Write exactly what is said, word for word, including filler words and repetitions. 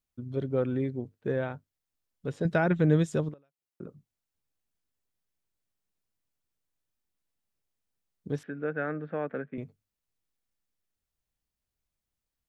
البرجر ليج وبتاع. بس انت عارف ان ميسي افضل لاعب في العالم. ميسي دلوقتي عنده سبعة وثلاثين.